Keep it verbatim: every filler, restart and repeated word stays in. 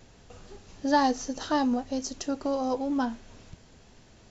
That's time is to go a woman.